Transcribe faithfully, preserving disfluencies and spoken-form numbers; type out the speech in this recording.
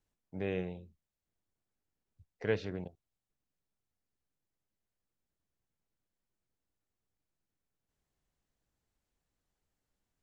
네, 그러시군요.